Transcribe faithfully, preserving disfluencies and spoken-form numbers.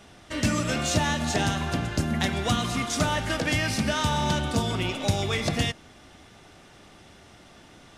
Do the cha-cha, and while she tried to be a star, Tony always